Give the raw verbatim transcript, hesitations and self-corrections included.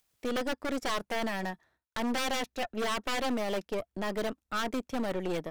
തിലകക്കുറി ചാർത്താനാണ് അന്താരാഷ്ട്ര വ്യാപാരമേളയ്ക്ക് നഗരം ആതിഥ്യമരുളിയത്.